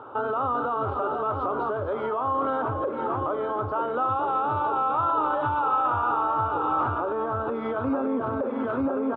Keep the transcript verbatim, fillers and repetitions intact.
الله داشت و شمس ایوانه ایوان الله علی علی علی علی علی